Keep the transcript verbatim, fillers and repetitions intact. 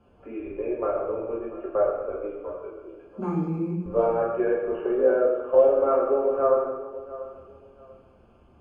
دیری به مردم بودیم که بستنی مانده بود بله. و گرفتگوشی از حال مردم هم